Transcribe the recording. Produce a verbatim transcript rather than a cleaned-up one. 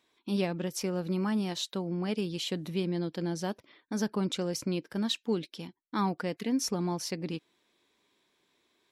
Я обратила внимание, что у Мэри еще две минуты назад закончилась нитка на шпульке, а у Кэтрин сломался гриф.